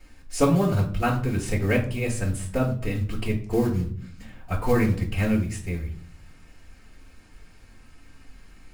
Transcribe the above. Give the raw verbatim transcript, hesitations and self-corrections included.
Someone had planted a cigarette case and stubbed to implicate Gordon, according to Kennedy's theory.